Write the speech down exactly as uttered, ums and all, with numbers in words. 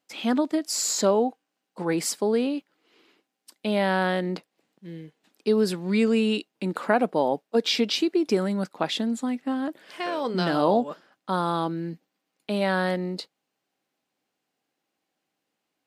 handled it so gracefully, and mm. it was really incredible. But should she be dealing with questions like that? Hell no. No. Um, and